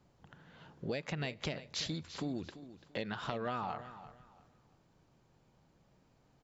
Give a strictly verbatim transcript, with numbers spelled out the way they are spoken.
Where can I get cheap food in Harare?